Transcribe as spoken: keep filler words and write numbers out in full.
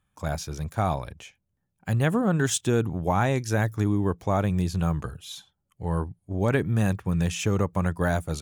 classes in college. I never understood why exactly we were plotting these numbers, or what it meant when they showed up on a graph as